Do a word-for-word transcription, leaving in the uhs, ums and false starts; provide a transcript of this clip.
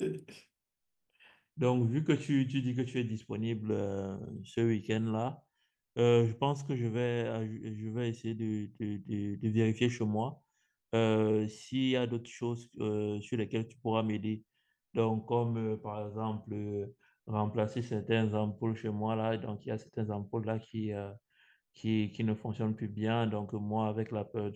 Donc, vu que tu, tu dis que tu es disponible euh, ce week-end-là, euh, je pense que je vais, aj- je vais essayer de, de, de, de vérifier chez moi euh, s'il y a d'autres choses euh, sur lesquelles tu pourras m'aider. Donc, comme euh, par exemple, euh, remplacer certaines ampoules chez moi là. Donc, il y a certaines ampoules là qui, euh, qui, qui ne fonctionnent plus bien. Donc, moi, avec la peur